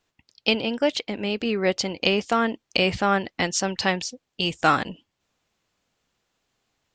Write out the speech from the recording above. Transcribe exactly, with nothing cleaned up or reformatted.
In English it may be written Aethon, Aethon, and sometimes Ethon.